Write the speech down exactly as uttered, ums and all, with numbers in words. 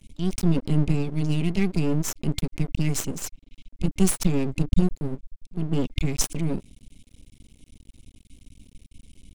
Ultimate and Bill reloaded their guns and took their places, but this time the poker would not pass through.